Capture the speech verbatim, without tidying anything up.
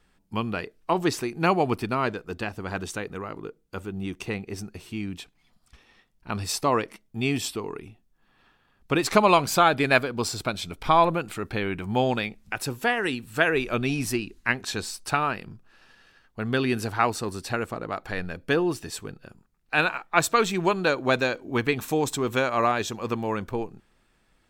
Monday. Obviously, no one would deny that the death of a head of state and the arrival of a new king isn't a huge and historic news story. But it's come alongside the inevitable suspension of Parliament for a period of mourning at a very, very uneasy, anxious time when millions of households are terrified about paying their bills this winter. And I suppose you wonder whether we're being forced to avert our eyes from other more important